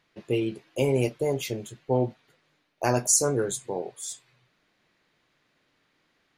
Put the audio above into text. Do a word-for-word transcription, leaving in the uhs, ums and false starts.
paid any attention to Pope Alexander's balls.